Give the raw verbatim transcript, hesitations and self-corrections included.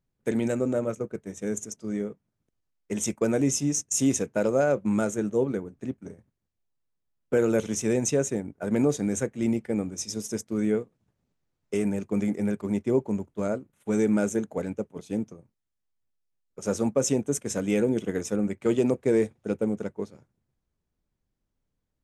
terminando nada más lo que te decía de este estudio, el psicoanálisis sí se tarda más del doble o el triple, pero las residencias, en, al menos en esa clínica en donde se hizo este estudio, en el, condi- en el cognitivo conductual fue de más del cuarenta por ciento. O sea, son pacientes que salieron y regresaron de que, oye, no quedé, trátame otra cosa.